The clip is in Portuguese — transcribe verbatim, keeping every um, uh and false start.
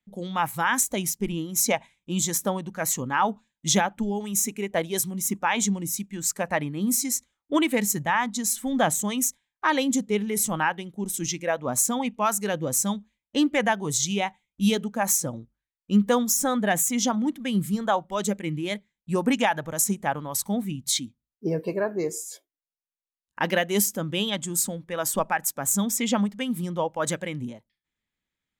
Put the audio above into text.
com uma vasta experiência em gestão educacional, já atuou em secretarias municipais de municípios catarinenses, universidades, fundações, além de ter lecionado em cursos de graduação e pós-graduação em pedagogia e educação. Então, Sandra, seja muito bem-vinda ao Pode Aprender e obrigada por aceitar o nosso convite. Eu que agradeço. Agradeço também, Adilson, pela sua participação. Seja muito bem-vindo ao Pode Aprender.